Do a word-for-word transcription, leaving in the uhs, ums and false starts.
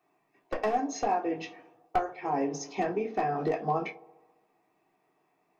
The Anne Savage archives can be found at Montreal